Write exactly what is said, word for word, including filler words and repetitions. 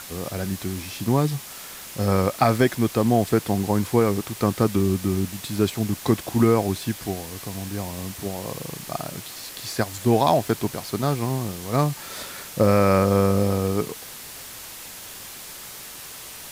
euh, à la mythologie chinoise, euh, avec notamment en fait encore une fois tout un tas de, de, d'utilisation de codes couleurs aussi pour euh, comment dire pour euh, bah, qui, qui servent d'aura en fait au personnage, hein, euh, voilà. Euh,